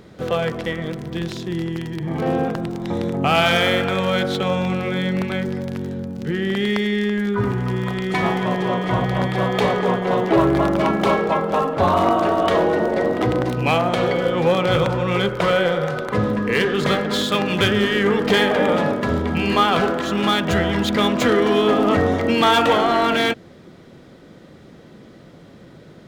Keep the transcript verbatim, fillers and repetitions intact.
I can't deceive. I know it's only make-believe. My one and only prayer is that someday you'll care. My hopes, my dreams come true. My one and